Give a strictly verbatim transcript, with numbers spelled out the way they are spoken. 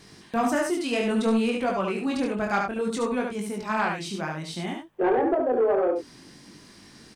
ဒေါက်ဆန်းစုကြည်ရဲ့လုံခြုံရေးအတွက်ပေါ့လေဦးဝင်းထွေတို့ဘက်ကဘယ်လိုကြိုးပြီးတော့ပြင်ဆင်ထားတာတွေရှိပါလဲရှင်။ဒါလည်းပတ်သက်လို့ကတော့